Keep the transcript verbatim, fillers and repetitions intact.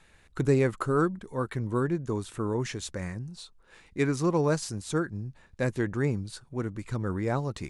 Could they have curbed or converted those ferocious bands? It is little less than certain that their dreams would have become a reality.